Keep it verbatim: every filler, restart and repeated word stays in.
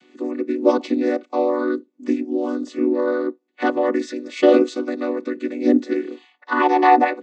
going to be watching it are the ones who are have already seen the show, so they know what they're getting into. I don't know,